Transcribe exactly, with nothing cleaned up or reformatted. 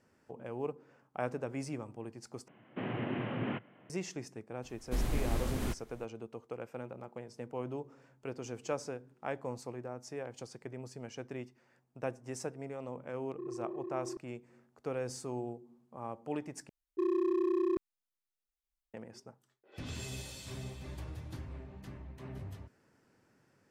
eur. A ja teda vyzývam politickú stranu. Zišli z tej kratšej cesty a rozhodli sa teda, že do tohto referenda nakoniec nepôjdu, pretože v čase aj konsolidácie, aj v čase, kedy musíme šetriť, dať desať miliónov eur za otázky, ktoré sú politicky nemiestne.